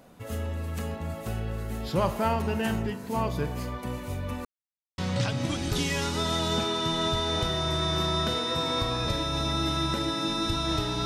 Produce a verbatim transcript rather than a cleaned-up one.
So I found an empty closet.